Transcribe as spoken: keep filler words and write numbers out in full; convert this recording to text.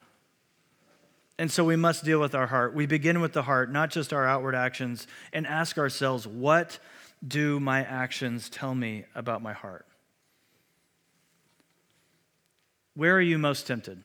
And so we must deal with our heart. We begin with the heart, not just our outward actions, and ask ourselves, what do my actions tell me about my heart? Where are you most tempted?